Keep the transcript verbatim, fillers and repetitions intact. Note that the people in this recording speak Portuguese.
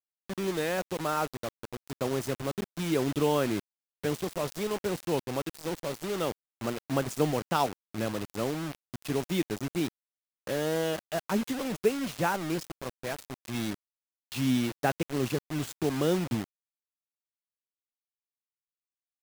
né, tomado. Vou citar um exemplo na Turquia, um drone. Pensou sozinho, não pensou. Tomou uma decisão sozinho, não. Uma, uma decisão mortal, né, uma decisão que tirou vidas, enfim. É, a gente não vem já nesse processo de, de, da tecnologia nos tomando